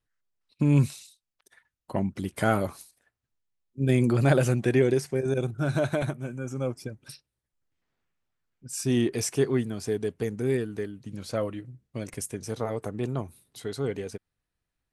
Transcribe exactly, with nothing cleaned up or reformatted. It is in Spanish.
Mm, complicado. Ninguna de las anteriores puede ser. No, no es una opción. Sí, es que, uy, no sé, depende del, del dinosaurio con el que esté encerrado también, no. Eso, eso debería ser.